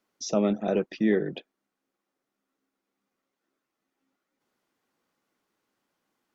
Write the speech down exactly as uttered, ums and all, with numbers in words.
Someone had appeared.